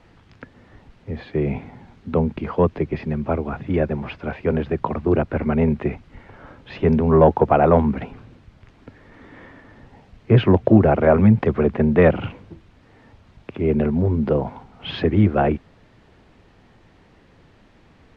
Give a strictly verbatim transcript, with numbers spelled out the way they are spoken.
Ese Don Quijote que sin embargo hacía demostraciones de cordura permanente, siendo un loco para el hombre. Es locura realmente pretender que en el mundo se viva y